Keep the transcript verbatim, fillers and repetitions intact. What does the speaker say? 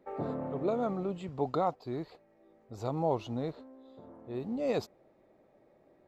Problemem ludzi bogatych, zamożnych nie jest